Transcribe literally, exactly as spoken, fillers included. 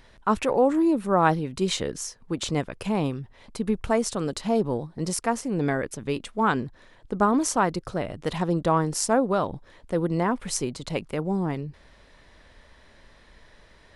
After ordering a variety of dishes, which never came, to be placed on the table and discussing the merits of each one, the Barmecide declared that having dined so well, they would now proceed to take their wine.